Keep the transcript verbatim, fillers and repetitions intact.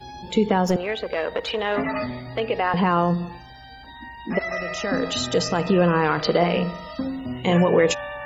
two thousand years ago. But, you know, think about how they were the church, just like you and I are today, and what we're